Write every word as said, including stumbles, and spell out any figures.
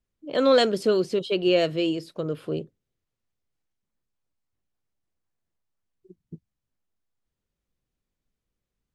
Eu não lembro se eu, se eu cheguei a ver isso quando eu fui.